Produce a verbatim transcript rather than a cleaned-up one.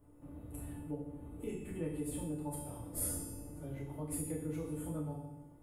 Bon, et puis la question de la transparence. Ça, je crois que c'est quelque chose de fondamental.